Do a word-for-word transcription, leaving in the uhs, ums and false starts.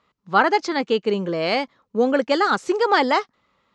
வரதட்சண கேக்குறீங்களே, உங்களுக்கு எல்லாம் அசிங்கமா இல்ல?